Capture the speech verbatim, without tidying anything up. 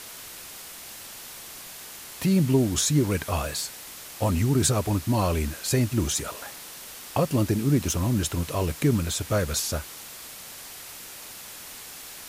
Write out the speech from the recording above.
Team Blue Sea Red Eyes on juuri saapunut maaliin Saint Lucialle. Atlantin ylitys on onnistunut alle kymmenessä päivässä